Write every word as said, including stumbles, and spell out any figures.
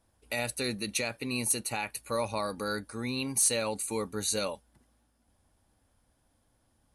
After the Japanese attacked Pearl Harbor, Greene sailed for Brazil.